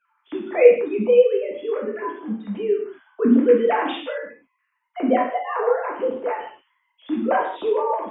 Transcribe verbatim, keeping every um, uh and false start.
He prayed for you daily as he was accustomed to do when you lived at Ashford. And at the hour of his death, he blessed you all.